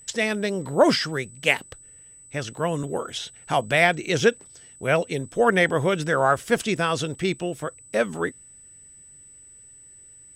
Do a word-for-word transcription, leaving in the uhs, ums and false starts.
standing grocery gap has grown worse. How bad is it? Well, in poor neighborhoods, there are fifty thousand people for every